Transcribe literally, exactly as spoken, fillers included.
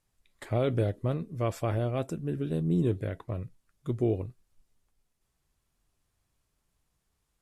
Carl Bergmann war verheiratet mit Wilhelmine Bergmann, geb.